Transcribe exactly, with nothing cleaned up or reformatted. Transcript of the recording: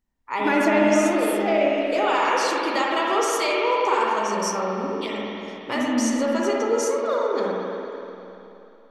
Mas Aí, aí não eu não sei. sei. Eu acho que dá pra você voltar a fazer sua unha, mas não precisa fazer toda semana.